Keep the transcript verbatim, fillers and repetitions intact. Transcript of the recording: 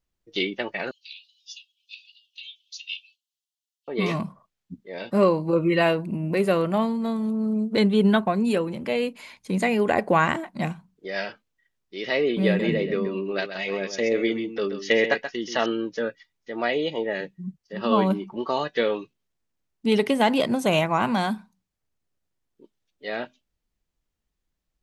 chị tham khảo có vậy á. Ờ. Dạ. Ừ, bởi vì là bây giờ nó, nó bên Vin nó có nhiều những cái chính sách ưu đãi quá nhỉ. Dạ, chị thấy thì giờ Mình đi đầy đường là toàn là xe Vin, từ xe taxi xanh cho xe máy hay là xe đúng hơi rồi. gì cũng có hết trơn. Vì là cái giá điện nó rẻ quá mà. Dạ.